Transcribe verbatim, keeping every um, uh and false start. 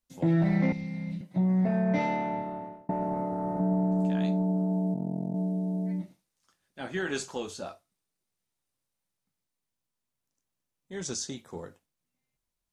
Okay. Now here it is close up. Here's a C chord.